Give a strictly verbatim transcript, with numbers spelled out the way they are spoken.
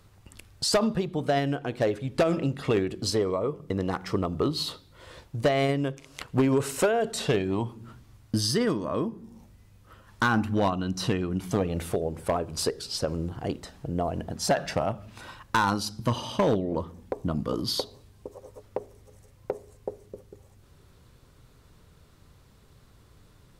Some people then, okay, if you don't include zero in the natural numbers, then we refer to zero and one and two and three and four and five and six and seven and eight and nine, et cetera as the whole numbers.